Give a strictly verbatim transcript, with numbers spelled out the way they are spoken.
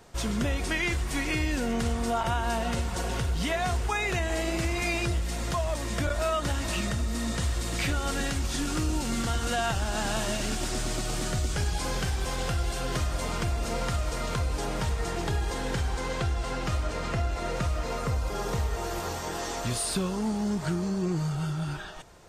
To make me feel alive, yeah, waiting for a girl like you come into my life. You're so good.